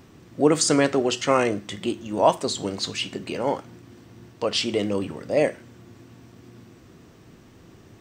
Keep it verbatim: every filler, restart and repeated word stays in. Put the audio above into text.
What if Samantha was trying to get you off the swing so she could get on, but she didn't know you were there?